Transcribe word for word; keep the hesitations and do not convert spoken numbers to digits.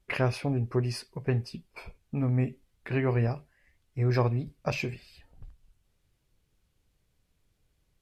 Création d'une police OpenType nommée Gregoria est aujourd'hui achevée.